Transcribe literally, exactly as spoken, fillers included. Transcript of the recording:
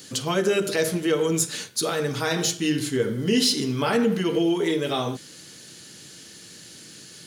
Und heute treffen wir uns zu einem Heimspiel für mich in meinem Büro in Raum